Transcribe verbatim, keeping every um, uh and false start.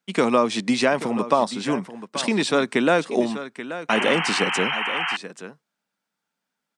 microhorloges die zijn voor een bepaald seizoen. Misschien is het wel een keer leuk om uiteen te zetten